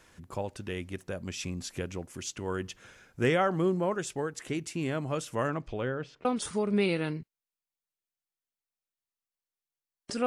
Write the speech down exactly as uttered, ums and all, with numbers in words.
Call today, get that machine scheduled for storage. They are Moon Motorsports, K T M, Husqvarna, Polaris. Transformeren.